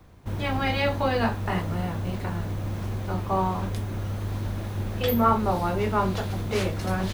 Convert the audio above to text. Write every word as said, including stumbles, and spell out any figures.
ยังไม่ได้คุยกับแต่งเลยอ่ะพี่การแล้วก็พี่บอมบอกว่าพี่บอมจะอัปเดตว่า